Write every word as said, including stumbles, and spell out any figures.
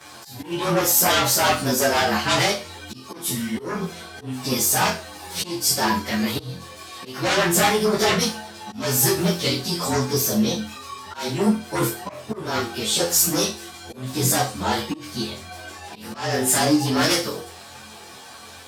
Video में साफ साफ नजर आ रहा है कि कुछ लोग उनके साथ खींचतान कर रहे हैं। इकबाल अंसारी के मुताबिक मस्जिद में खिड़की खोलते समय अयूब उर्फ पप्पू नाम के शख्स ने उनके साथ मारपीट की है। इकबाल अंसारी की माने तो